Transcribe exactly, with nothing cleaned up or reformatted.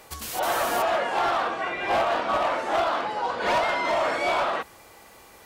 One more song! One more song!